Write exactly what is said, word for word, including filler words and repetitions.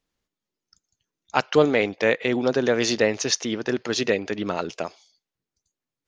Attualmente è una delle residenze estive del presidente di Malta.